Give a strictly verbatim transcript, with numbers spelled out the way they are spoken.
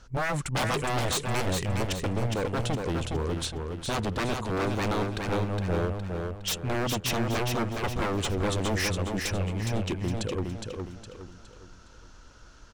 Moved by the earnest manner in which the Linda uttered these words, neither Delacour, Reynolds, Townmore, nor the Chamberlain would propose a resolution of returning immediately to Orito.